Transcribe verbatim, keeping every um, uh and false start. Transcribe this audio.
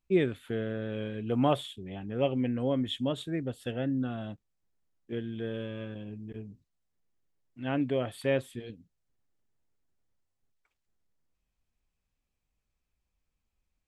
كتير في لمصر، يعني رغم ان هو مش مصري بس غنى ال... ال- عنده احساس.